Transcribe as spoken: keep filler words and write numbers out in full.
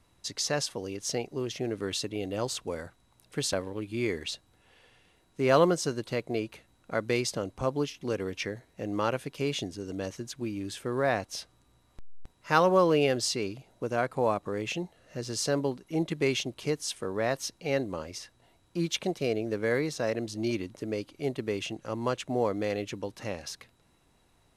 successfully at Saint Louis University and elsewhere for several years. The elements of the technique are based on published literature and modifications of the methods we use for rats. Hallowell E M C, with our cooperation, has assembled intubation kits for rats and mice, each containing the various items needed to make intubation a much more manageable task.